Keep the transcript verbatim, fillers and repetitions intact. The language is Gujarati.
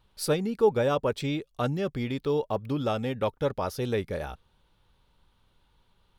સૈનિકો ગયા પછી, અન્ય પીડિતો અબ્દુલ્લાને ડૉક્ટર પાસે લઈ ગયા.